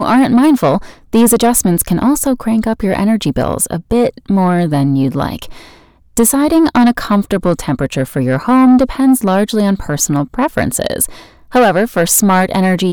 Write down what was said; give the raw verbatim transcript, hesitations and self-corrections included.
aren't mindful, these adjustments can also crank up your energy bills a bit more than you'd like. Deciding on a comfortable temperature for your home depends largely on personal preferences. However, for smart energy